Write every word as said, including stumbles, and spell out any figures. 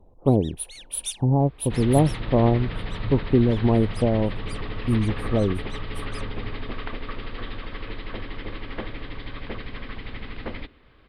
place. I have for the last time thinking of myself in the place.